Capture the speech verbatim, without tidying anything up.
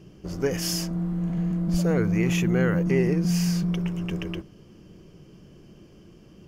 as this. So the Ishimura is